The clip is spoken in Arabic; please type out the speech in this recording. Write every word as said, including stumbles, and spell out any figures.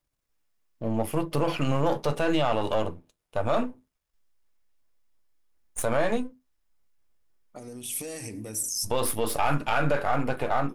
والمفروض تروح لنقطة تانية على الأرض. تمام؟ سامعني؟ انا مش فاهم بس. بص بص عند عندك عندك عند